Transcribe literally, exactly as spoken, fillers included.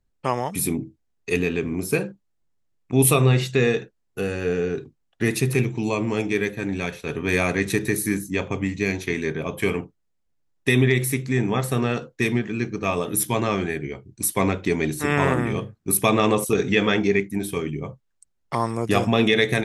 Tamam. bizim el elememize. Bu sana işte e, reçeteli kullanman gereken ilaçları veya reçetesiz yapabileceğin şeyleri atıyorum. Demir eksikliğin var, sana demirli gıdalar, ıspanağı öneriyor. Ispanak yemelisin falan Hmm, diyor. Ispanağın nasıl yemen gerektiğini söylüyor. anladım. Yapman gereken